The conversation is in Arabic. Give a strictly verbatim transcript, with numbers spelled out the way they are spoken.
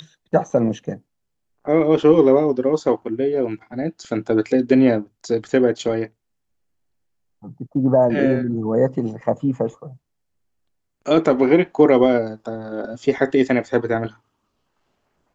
بتحصل مشكلة. اه هو شغل بقى ودراسة وكلية وامتحانات، فانت بتلاقي الدنيا بت- بتبعد شوية. بتيجي بقى الايه اه. للهوايات الخفيفة شوية. آه، طب غير الكورة بقى انت في حاجات ايه تانية بتحب تعملها؟